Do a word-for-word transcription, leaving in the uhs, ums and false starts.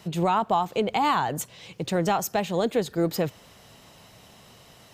drop off in ads. It turns out special interest groups have